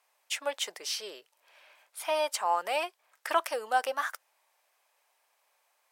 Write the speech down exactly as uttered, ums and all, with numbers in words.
춤을 추듯이 새해 전에 그렇게 음악에 막